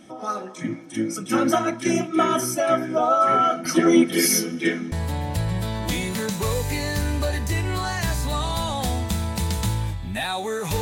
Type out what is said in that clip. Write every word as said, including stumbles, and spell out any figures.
Sometimes I give myself the creeps. We were broken, but it didn't last long. Now we're